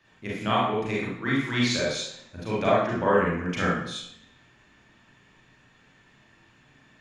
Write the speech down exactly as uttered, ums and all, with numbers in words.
If not, we'll take a brief recess until Doctor Barden returns.